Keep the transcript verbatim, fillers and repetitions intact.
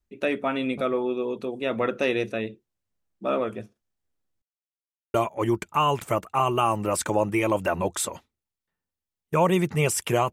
कितना ही पानी निकालो वो तो, वो तो क्या बढ़ता ही रहता है. बराबर क्या? Och gjort allt för att alla andra ska vara en del av den också. Jag har rivit ner skratt